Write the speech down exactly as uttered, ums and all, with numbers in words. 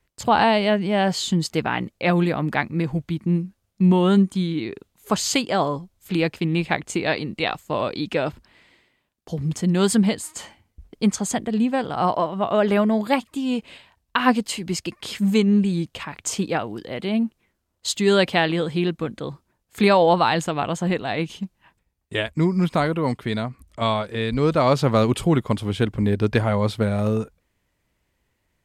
tror jeg, jeg, jeg synes, det var en ærgerlig omgang med Hobbiten. Måden, de forcerede flere kvindelige karakterer ind der, for ikke at bruge dem til noget som helst interessant alligevel, og, og, og lave nogle rigtig arketypiske kvindelige karakterer ud af det, ikke? Styret af kærlighed hele bundet. Flere overvejelser var der så heller ikke. Ja, nu, nu snakker du om kvinder, og øh, noget, der også har været utroligt kontroversielt på nettet, det har jo også været